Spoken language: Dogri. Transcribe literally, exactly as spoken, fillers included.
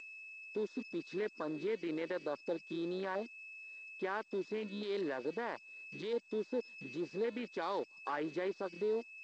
तुस पिछले पंजें दिनें दे दफ्तर की निं आए? क्या तुसें गी एह् लगदा ऐ जे तुस जिसलै बी चाहो आई जाई सकदे ओ?